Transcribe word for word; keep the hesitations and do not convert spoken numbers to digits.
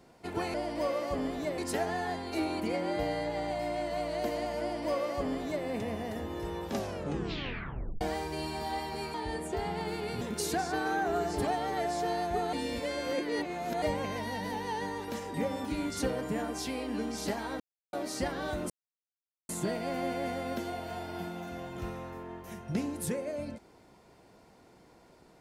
这条情路相相随，你最